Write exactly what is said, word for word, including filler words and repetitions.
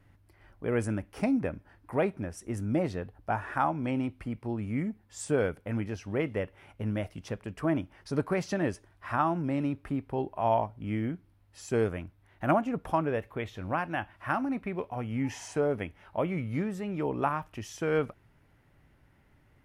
Whereas in the kingdom, greatness is measured by how many people you serve. And we just read that in Matthew chapter twenty. So the question is, how many people are you serving? And I want you to ponder that question right now. How many people are you serving? Are you using your life to serve